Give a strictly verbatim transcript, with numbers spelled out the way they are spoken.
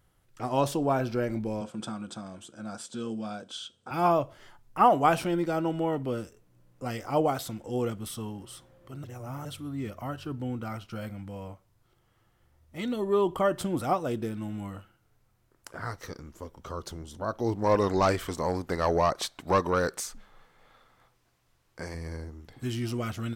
I also watch Dragon Ball from time to time, and I still watch. I I don't watch Family Guy no more, but like I watch some old episodes. But that's really it. Archer, Boondocks, Dragon Ball. Ain't no real cartoons out like that no more. I couldn't fuck with cartoons. Rocko's Modern Life is the only thing I watched. Rugrats. And did you used to watch Ren,